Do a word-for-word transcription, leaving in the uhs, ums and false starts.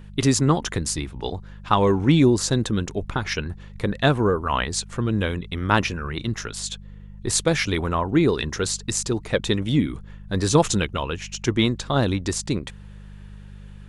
It is not conceivable how a real sentiment or passion can ever arise from a known imaginary interest, especially when our real interest is still kept in view and is often acknowledged to be entirely distinct.